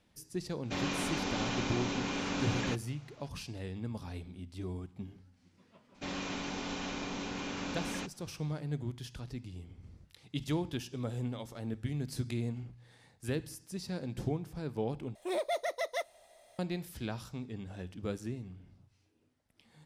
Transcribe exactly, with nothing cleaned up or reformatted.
Ist sicher und witzig dargeboten, gehört der Sieg auch schnell einem Reimidioten. Das ist doch schon mal eine gute Strategie. Idiotisch immerhin auf eine Bühne zu gehen, selbstsicher in Tonfall, Wort und an den flachen Inhalt übersehen.